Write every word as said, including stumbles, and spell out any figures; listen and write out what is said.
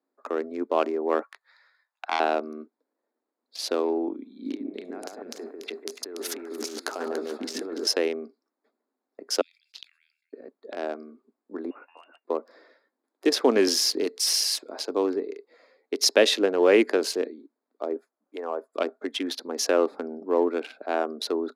or a new body of work. Um, so in, in that sense, it, it still feels kind of, you still have the same excitement, um, relief. But this one is, it's, I suppose, it, it's special in a way because I've, you know, I've, I've produced it myself and wrote it. Um, so it was